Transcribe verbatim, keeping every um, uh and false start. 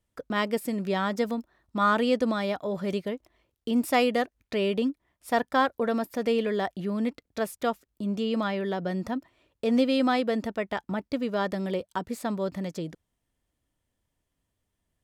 Magazine വ്യാജവും മാറിയതുമായ ഓഹരികൾ, insider trading, സർക്കാർ ഉടമസ്ഥതയിലുള്ള യൂണിറ്റ് ട്രസ്റ്റ് ഓഫ് ഇന്ത്യയുമായുള്ള ബന്ധം എന്നിവയുമായി ബന്ധപ്പെട്ട മറ്റ് വിവാദങ്ങളെ അഭിസംബോധന ചെയ്തു.